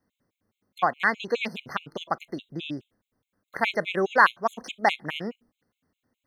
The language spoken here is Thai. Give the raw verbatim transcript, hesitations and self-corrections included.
ก่อนหน้านี้ก็จะเห็นทำตัวปกติดีใครจะไปรู้ล่ะว่าเขาคิดแบบนั้น